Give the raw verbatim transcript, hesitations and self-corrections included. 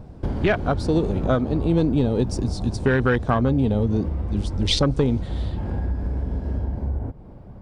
Yeah, absolutely. Um, and even, you know, it's it's it's very, very common, you know, that there's there's something